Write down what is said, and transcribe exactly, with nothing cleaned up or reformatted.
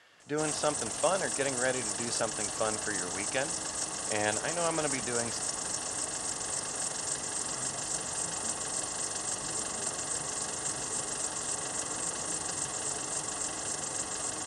doing something fun or getting ready to do something fun for your weekend. And I know I'm going to be doing